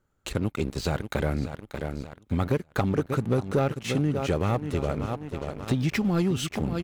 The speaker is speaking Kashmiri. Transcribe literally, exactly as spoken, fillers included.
کھٮ۪نُک اِنتظار کران مگر کمرٕ خدمتگار چھنہٕ جواب دِوان تہٕ یہِ چھُ مایوٗس کُن۔